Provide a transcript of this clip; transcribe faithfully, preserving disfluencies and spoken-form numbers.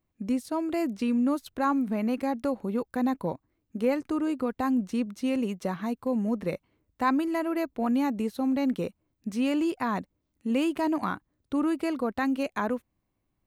ᱫᱤᱥᱚᱢ ᱨᱮ ᱡᱤᱢᱱᱳᱥᱯᱟᱨᱢ ᱵᱷᱮᱱᱮᱜᱟᱨ ᱫᱚ ᱦᱳᱭᱳᱜ ᱠᱟᱱᱟ ᱠᱚ ᱜᱮᱞ ᱛᱩᱨᱩᱭ ᱜᱚᱴᱟᱝ ᱡᱤᱵᱽᱡᱤᱭᱟᱹᱞᱤ ᱡᱟᱦᱟᱸᱭ ᱠᱚ ᱢᱩᱫᱽᱨᱮ ᱛᱟᱢᱤᱞᱱᱟᱲᱩ ᱨᱮ ᱯᱳᱱᱭᱟ ᱫᱤᱥᱚᱢ ᱨᱮᱱ ᱜᱮ ᱡᱤᱭᱟᱹᱞᱤ ᱟᱨ ᱞᱟᱹᱭ ᱜᱟᱱᱚᱜᱼᱟ ᱛᱩᱨᱩᱭᱜᱮᱞ ᱜᱚᱴᱟᱝ ᱜᱮ ᱟᱹᱨᱩ